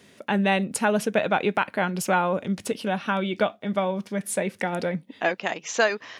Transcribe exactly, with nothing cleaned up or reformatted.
and then tell us a bit about your background as well, in particular how you got involved with safeguarding. Okay, so